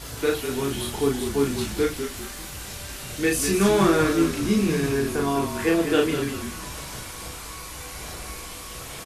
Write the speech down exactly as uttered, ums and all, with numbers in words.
Là, je dois juste scroll, scroll, TikTok. Mais sinon, euh, LinkedIn, euh, ça m'a vraiment permis de